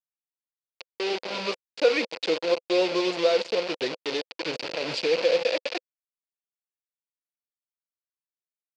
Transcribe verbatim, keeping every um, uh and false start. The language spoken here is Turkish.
Olduğumuz, tabii ki çok mutlu olduğumuz versiyonda denk gelebiliriz bence.